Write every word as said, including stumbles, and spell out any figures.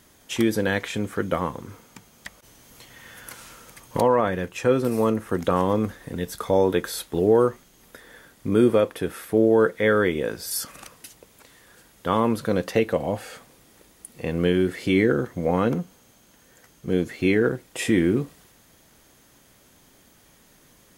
choose an action for Dom. Alright, I've chosen one for Dom, and it's called Explore. Move up to four areas. Dom's going to take off and move here, one, move here, two,